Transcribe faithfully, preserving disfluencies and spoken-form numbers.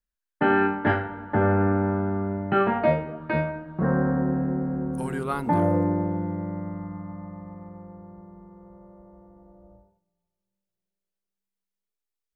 Oriolando.